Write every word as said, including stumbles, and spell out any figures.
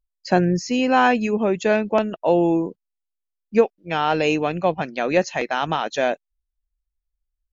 陳師奶要去將軍澳旭雅里搵個朋友一齊打麻雀